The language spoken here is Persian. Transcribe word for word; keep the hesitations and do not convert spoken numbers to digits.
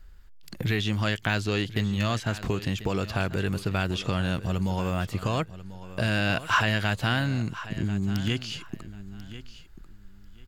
رژیم های غذایی که نیاز هست پروتئینش بالاتر بره، مثل ورزشکاران حالا مقاومتی کار، حقیقتا یک